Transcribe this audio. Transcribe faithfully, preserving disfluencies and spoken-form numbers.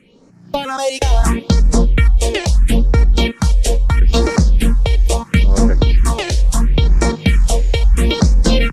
Panamerica.